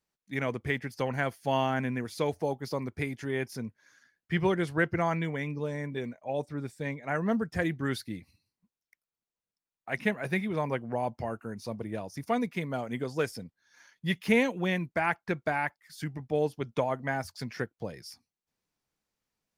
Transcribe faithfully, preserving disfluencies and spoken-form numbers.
you know, the Patriots don't have fun, and they were so focused on the Patriots, and people are just ripping on New England and all through the thing. And I remember Teddy Bruschi. I can't, I think he was on like Rob Parker and somebody else. He finally came out and he goes, listen, you can't win back-to-back Super Bowls with dog masks and trick plays.